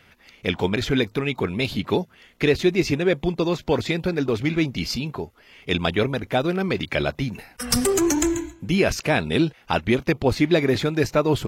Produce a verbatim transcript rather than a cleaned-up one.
El comercio electrónico en México creció diecinueve punto dos por ciento en el dos mil veinticinco, el mayor mercado en América Latina. Díaz-Canel advierte posible agresión de Estados